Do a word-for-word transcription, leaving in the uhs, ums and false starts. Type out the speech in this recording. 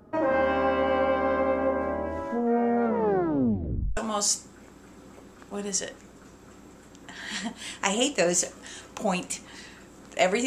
Almost, what is it? I hate those point, everything.